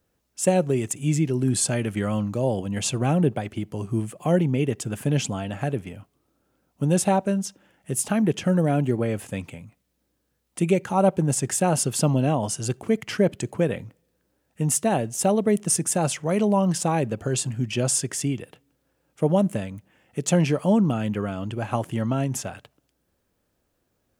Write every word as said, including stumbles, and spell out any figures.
Sadly, it's easy to lose sight of your own goal when you're surrounded by people who've already made it to the finish line ahead of you. When this happens, it's time to turn around your way of thinking. To get caught up in the success of someone else is a quick trip to quitting. Instead, celebrate the success right alongside the person who just succeeded. For one thing, it turns your own mind around to a healthier mindset.